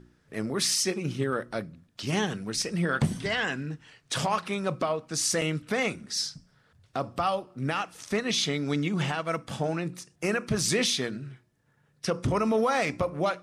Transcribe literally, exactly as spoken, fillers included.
And we're sitting here again, we're sitting here again talking about the same things, about not finishing when you have an opponent in a position to put them away. But what